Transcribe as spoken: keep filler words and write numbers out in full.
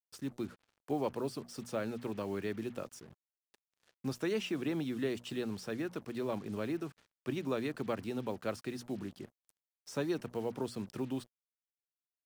слепых по вопросам социально-трудовой реабилитации. В настоящее время являюсь членом Совета по делам инвалидов при главе Кабардино-Балкарской республики, Совета по вопросам трудоустройства